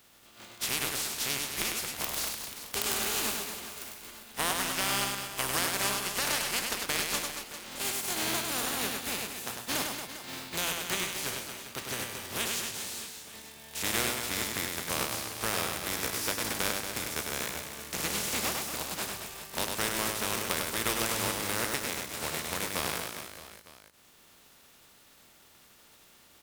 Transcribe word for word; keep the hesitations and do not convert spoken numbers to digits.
Potatoes and canned pizza crust. Parmesan, oregano, is that a hint of basil? It's a little pizza. No, not pizza, but they're delicious. Cheeto cheese pizza puffs, proud to be the second best pizza thing. All trademarks owned by Frito-Lay North America Incorporated twenty twenty-five.